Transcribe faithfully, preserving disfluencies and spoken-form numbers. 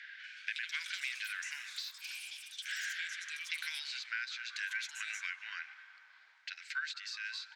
and they welcome me into their homes. He calls his master's debtors one by one. To the first he says,